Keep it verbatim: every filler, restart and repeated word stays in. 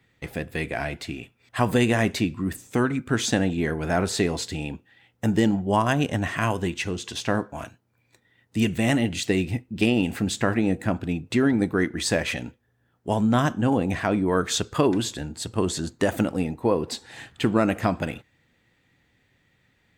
at Vega I T. How Vega I T grew thirty percent a year without a sales team, and then why and how they chose to start one. The advantage they gained from starting a company during the Great Recession, while not knowing how you are supposed, and supposed is definitely in quotes, to run a company.